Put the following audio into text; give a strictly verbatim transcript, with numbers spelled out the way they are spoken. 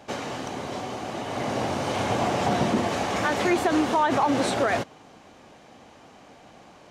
And three seven five on the script.